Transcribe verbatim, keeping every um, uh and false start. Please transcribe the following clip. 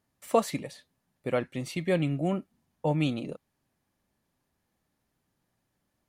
Fósiles, pero al principio ningún homínido.